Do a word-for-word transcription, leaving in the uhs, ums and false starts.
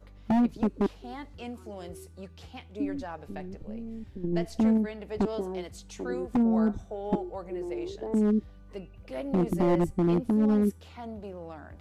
If you can't influence, you can't do your job effectively. That's true for individuals, and it's true for whole organizations. The good news is influence can be learned.